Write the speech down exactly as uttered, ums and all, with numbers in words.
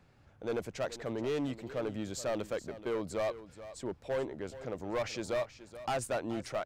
And then if a track's coming in, you can kind of use a sound effect that builds up to a point, it goes kind of rushes up as that new track